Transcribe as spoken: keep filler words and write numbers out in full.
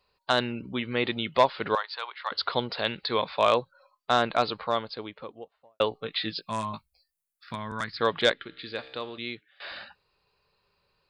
and we've made a new buffered writer which writes content to our file, and as a parameter we put what file, which is our file writer object, which is F W.